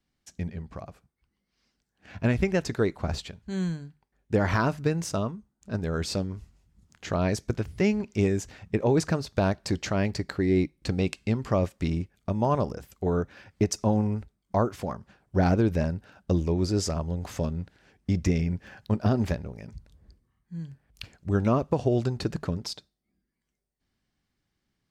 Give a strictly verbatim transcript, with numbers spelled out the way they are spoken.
in improv? And I think that's a great question. Mm. There have been some, and there are some tries, but the thing is, it always comes back to trying to create, to make improv be a monolith or its own art form, rather than a lose Sammlung von Ideen und Anwendungen. Mm. We're not beholden to the Kunst.